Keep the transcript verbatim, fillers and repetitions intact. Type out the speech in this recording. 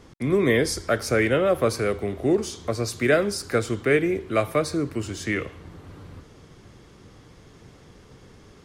Només accediran a la fase de concurs els aspirants que superi la fase d'oposició.